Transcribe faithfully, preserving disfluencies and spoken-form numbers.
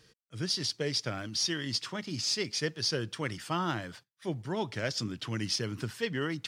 This is Spacetime, Series twenty-six, Episode twenty-five, for broadcast on the twenty-seventh of February,